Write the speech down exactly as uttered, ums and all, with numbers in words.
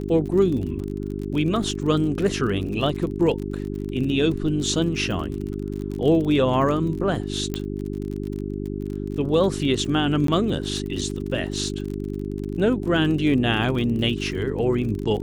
or groom, we must run glittering like a brook in the open sunshine, or we are unblessed. The wealthiest man among us is the best. No grandeur now in nature or in book